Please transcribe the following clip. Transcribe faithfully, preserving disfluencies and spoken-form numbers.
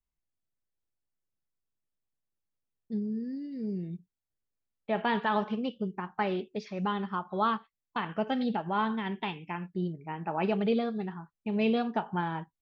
อืม เดี๋ยวป่านจะเอาเทคนิคคุณตั๊กไปไปใช้บ้างนะคะเพราะว่าป่านก็จะมีแบบว่างานแต่งกลางปีเหมือนกันแต่ว่ายังไม่ได้เริ่มเลยนะคะยังไม่เริ่มกลับมา